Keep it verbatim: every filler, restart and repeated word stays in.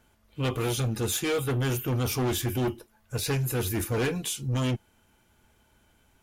La presentació de més d'una sol·licitud a centres diferents no implica